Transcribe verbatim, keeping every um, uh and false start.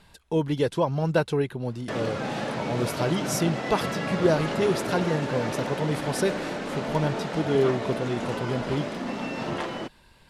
obligatoire, mandatory comme on dit euh, en Australie. C'est une particularité australienne quand même. Ça, quand on est français, il faut prendre un petit peu de... Quand on, est, quand on vient de pays